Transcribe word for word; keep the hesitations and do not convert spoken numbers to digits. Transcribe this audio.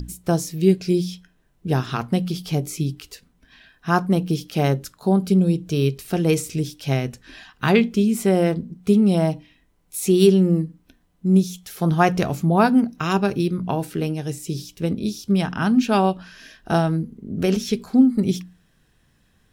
dass wirklich ja Hartnäckigkeit siegt. Hartnäckigkeit, Kontinuität, Verlässlichkeit, all diese Dinge zählen nicht von heute auf morgen, aber eben auf längere Sicht. Wenn ich mir anschaue, welche Kunden ich